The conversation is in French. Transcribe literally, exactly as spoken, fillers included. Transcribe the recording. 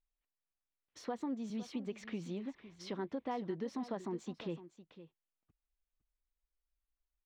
soixante-dix-huit suites exclusives, sur un total de deux cent soixante-six clés.